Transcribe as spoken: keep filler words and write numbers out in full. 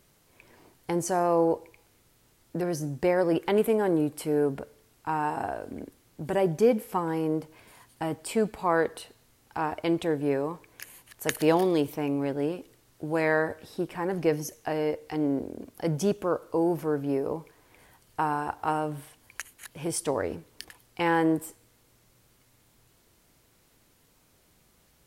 And so there was barely anything on YouTube, uh, but I did find a two-part uh, interview. It's like the only thing really, where he kind of gives a, an, a deeper overview uh, of his story. And